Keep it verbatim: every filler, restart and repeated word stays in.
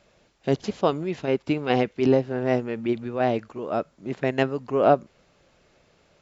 actually for me If I think my happy life when I have my baby why I grow up If I never grow up